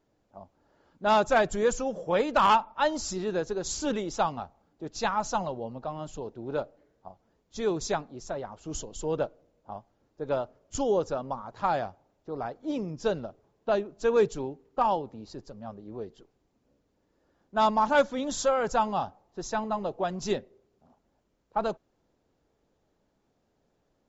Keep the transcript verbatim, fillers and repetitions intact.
好，那在主耶稣回答安息日的这个事例上啊，就加上了我们刚刚所读的，好，就像以赛亚书所说的，好，这个作者马太啊，就来印证了这位主到底是怎么样的一位主。那马太福音十二章啊，是相当的关键，他的